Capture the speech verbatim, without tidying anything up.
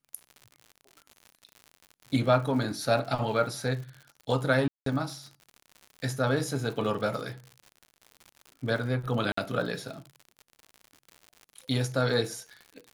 Y va a comenzar a moverse otra hélice más. Esta vez es de color verde. Verde como la naturaleza. Y esta vez